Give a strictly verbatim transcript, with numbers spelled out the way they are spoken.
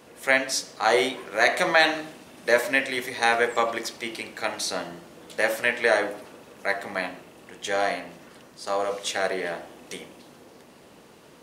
Friends, I recommend, definitely if you have a public speaking concern, definitely I recommend to join Saurabh Charya team.